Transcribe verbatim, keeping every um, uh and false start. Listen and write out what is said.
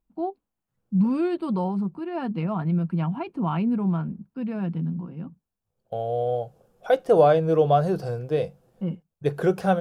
꼭 물도 넣어서 끓여야 돼요? 아니면 그냥 화이트 와인으로만 끓여야 되는 거예요? 어, 화이트 와인으로만 해도 되는데, 네. 근데 그렇게 하면